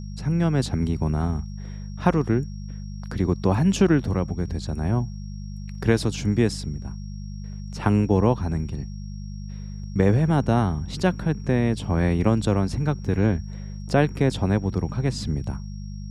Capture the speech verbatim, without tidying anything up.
상념에 잠기거나 하루를 그리고 또 한 주를 돌아보게 되잖아요. 그래서 준비했습니다. 장 보러 가는 길. 매회마다 시작할 때 저의 이런저런 생각들을 짧게 전해보도록 하겠습니다.